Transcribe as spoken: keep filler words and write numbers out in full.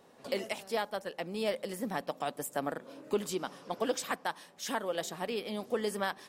الاحتياطات الأمنية لازمها تقعد تستمر كل جيمة، ما نقولكش حتى شهر ولا شهرين، إنه نقول لازم